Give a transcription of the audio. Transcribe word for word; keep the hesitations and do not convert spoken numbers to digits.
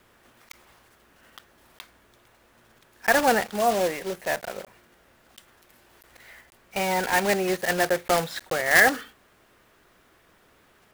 I don't want to, well, let's add another. And I'm going to use another foam square.